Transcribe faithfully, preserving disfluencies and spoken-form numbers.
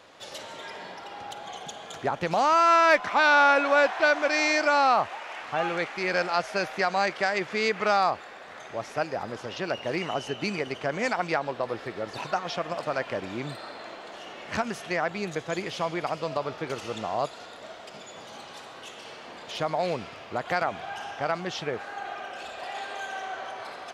بيعطي مايك، حلوة التمريرة، حلوة كتير الاسيست يا مايك يا ايفيبرا. وصل لي عم يسجلها كريم عز الدين يلي كمان عم يعمل دبل فيجرز. إحدى عشرة نقطة لكريم. خمس لاعبين بفريق شامبيون عندهم دبل فيجرز بالنقاط. شمعون لكرم، كرم مشرف